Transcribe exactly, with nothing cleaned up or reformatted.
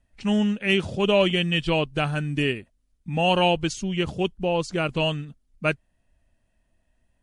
کنون ای خدای نجات دهنده ما را به سوی خود بازگردان و